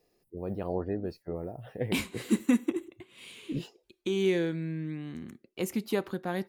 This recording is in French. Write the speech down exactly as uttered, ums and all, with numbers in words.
On va dire Angers parce que voilà. Et euh, est-ce que tu as préparé